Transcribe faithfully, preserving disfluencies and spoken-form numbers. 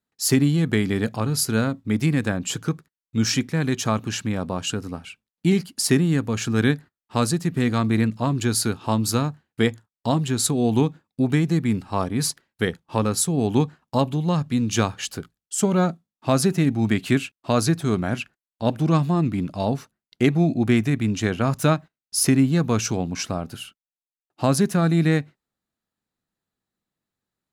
Seriye beyleri ara sıra Medine'den çıkıp müşriklerle çarpışmaya başladılar. İlk seriye başıları Hazreti Peygamber'in amcası Hamza ve amcası oğlu Ubeyde bin Haris ve halası oğlu Abdullah bin Cahş'tı. Sonra Hazreti Ebubekir, Hazreti Ömer, Abdurrahman bin Avf, Ebu Ubeyde bin Cerrah da seriye başı olmuşlardır. Hazreti Ali ile